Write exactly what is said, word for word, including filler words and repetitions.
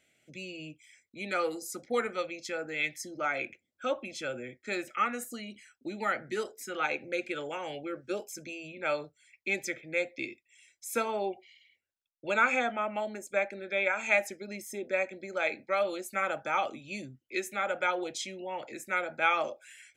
be, you know, supportive of each other and to like help each other. Because honestly, we weren't built to like make it alone. We're built to be, you know, interconnected. So when I had my moments back in the day, I had to really sit back and be like, bro, it's not about you. It's not about what you want. It's not about